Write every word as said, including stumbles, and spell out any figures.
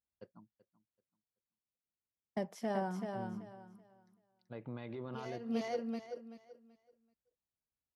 अच्छा अच्छा। Like Maggi बना लेते हैं।